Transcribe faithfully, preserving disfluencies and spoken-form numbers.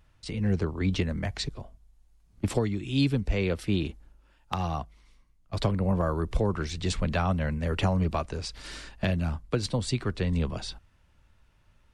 to enter the region of Mexico before you even pay a fee. Uh, I was talking to one of our reporters who just went down there, and they were telling me about this. And uh, but it's no secret to any of us.